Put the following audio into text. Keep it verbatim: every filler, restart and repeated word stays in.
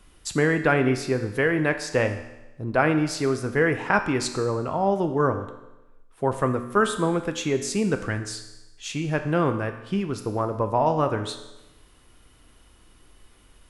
Zeus married Dionysia the very next day, and Dionysia was the very happiest girl in all the world, for from the first moment that she had seen the prince, she had known that he was the one above all others.